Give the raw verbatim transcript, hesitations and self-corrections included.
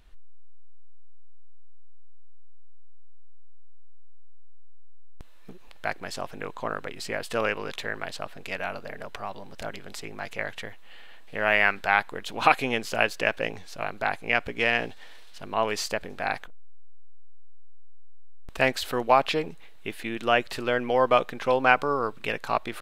Back myself into a corner, but you see I was still able to turn myself and get out of there no problem without even seeing my character. Here I am backwards, walking and sidestepping, so I'm backing up again, so I'm always stepping back. Thanks for watching. If you'd like to learn more about Control Mapper or get a copy